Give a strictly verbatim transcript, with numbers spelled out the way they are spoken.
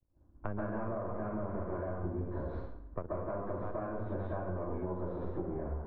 Anava al camp a preparar collites, per tal que els pares deixaren els joves estudiar.